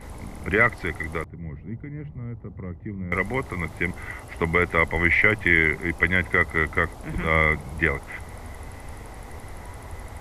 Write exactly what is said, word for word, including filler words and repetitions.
реакция, когда ты можешь. И, конечно, это проактивная работа над тем, чтобы это оповещать и, и понять, как, как uh-huh. делать.